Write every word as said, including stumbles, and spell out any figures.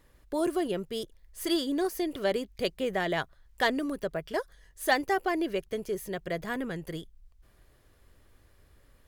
పూర్వ MP Shri innocent Vareed Thekkethala కన్నుమూత పట్ల సంతాపాన్ని వ్యక్తం చేసిన ప్రధాన మంత్రి